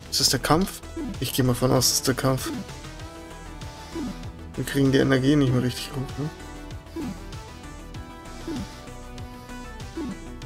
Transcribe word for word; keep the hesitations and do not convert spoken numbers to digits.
Ist das der Kampf? Ich gehe mal von aus, das ist der Kampf. Wir kriegen die Energie nicht mehr richtig hoch, ne?